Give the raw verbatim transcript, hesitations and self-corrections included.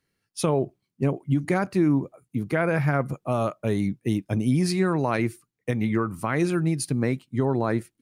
So, you know, you've got to you've got to have uh, a, a an easier life, and your advisor needs to make your life